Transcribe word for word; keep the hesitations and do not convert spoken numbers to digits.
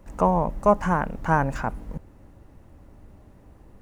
ก็ก็ทานทานครับ